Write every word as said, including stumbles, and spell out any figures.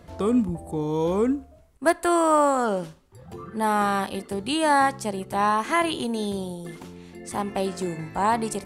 Tan bukan? Betul. Nah, itu dia cerita hari ini. Sampai jumpa di cerita